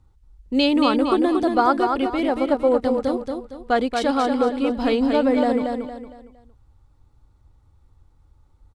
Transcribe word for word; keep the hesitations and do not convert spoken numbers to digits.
నేను అనుకున్నంత బాగా ప్రిపేర్ అవ్వకపోవటంతో పరీక్ష హాల్లోకి భయంగా వెళ్ళాను.